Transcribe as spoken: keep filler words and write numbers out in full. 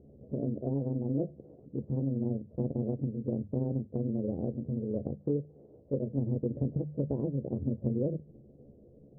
für uns Lehrerinnen dann mit. Die fahren mal zwei, drei Wochen sind wir uns da, dann steigen wir wieder aus und kommen wieder dazu, sodass man halt den Kontakt zur Basis auch nicht verliert.